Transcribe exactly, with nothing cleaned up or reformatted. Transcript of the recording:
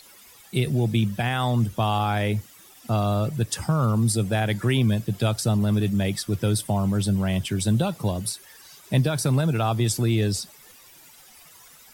it will be bound by uh, the terms of that agreement that Ducks Unlimited makes with those farmers and ranchers and duck clubs. And Ducks Unlimited obviously is